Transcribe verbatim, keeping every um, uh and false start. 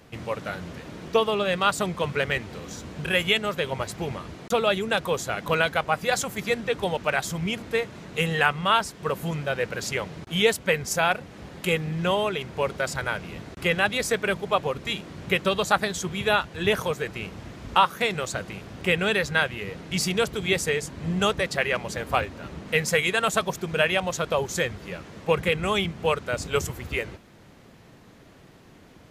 importante. Todo lo demás son complementos, rellenos de goma espuma. Solo hay una cosa, con la capacidad suficiente como para sumirte en la más profunda depresión. Y es pensar que no le importas a nadie, que nadie se preocupa por ti, que todos hacen su vida lejos de ti, ajenos a ti, que no eres nadie, y si no estuvieses, no te echaríamos en falta. Enseguida nos acostumbraríamos a tu ausencia, porque no importas lo suficiente.